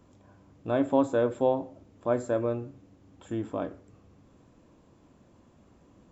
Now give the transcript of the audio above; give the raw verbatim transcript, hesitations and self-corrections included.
nine four seven four five seven three five